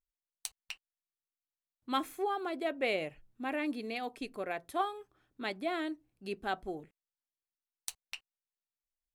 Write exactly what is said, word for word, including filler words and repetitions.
Mafua majaber ma rangine okiko ratong', majan gi purple.